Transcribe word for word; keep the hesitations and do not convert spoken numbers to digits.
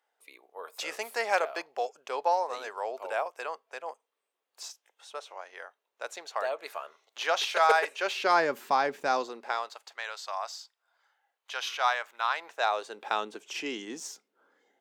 worth. Do you think they had dough. a big bowl, dough ball and they, then they rolled oh. it out? They don't. They don't specify here. That seems hard. That would be fun. Just shy, just shy of five thousand pounds of tomato sauce. Just shy of nine thousand pounds of cheese,